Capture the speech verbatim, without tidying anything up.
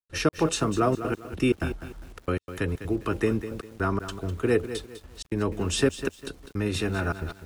Això pot semblar una garantia, però és que ningú patenta programes concrets, sinó conceptes més generals.